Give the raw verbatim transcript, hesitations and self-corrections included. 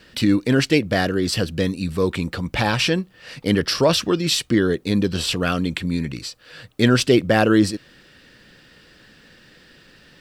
to Interstate Batteries has been evoking compassion and a trustworthy spirit into the surrounding communities. Interstate Batteries